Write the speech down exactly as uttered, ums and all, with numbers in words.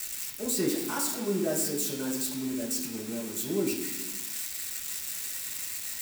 Ou seja, as comunidades tradicionais e as comunidades quilombolas hoje,